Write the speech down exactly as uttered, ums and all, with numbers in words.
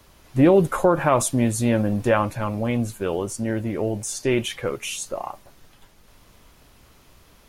The old Courthouse Museum in downtown Waynesville is near the old stagecoach stop.